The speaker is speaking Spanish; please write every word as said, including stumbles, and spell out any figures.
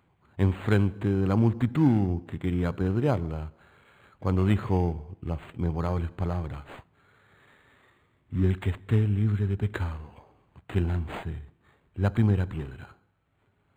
enfrente de la multitud que quería apedrearla, cuando dijo las memorables palabras: y el que esté libre de pecado, que lance la primera piedra.